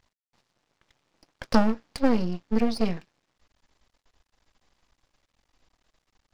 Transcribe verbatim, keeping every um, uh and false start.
Кто твои друзья?